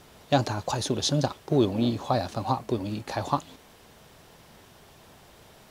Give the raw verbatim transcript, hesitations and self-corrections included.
让它快速的生长，不容易花芽分化，不容易开花。